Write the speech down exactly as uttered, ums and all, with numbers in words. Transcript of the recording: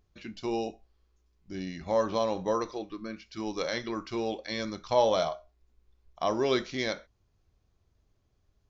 tool, the horizontal and vertical dimension tool, the angular tool, and the call out. I really can't